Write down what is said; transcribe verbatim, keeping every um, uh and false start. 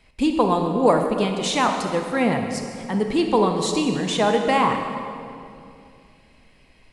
People on the wharf began to shout to their friends, and the people on the steamer shouted back.